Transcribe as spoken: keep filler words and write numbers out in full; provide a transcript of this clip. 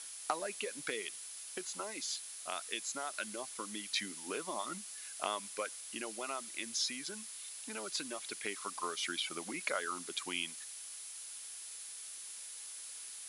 I like getting paid. It's nice. Uh, it's not enough for me to live on, um, but, you know, when I'm in season, you know, it's enough to pay for groceries for the week. I earn between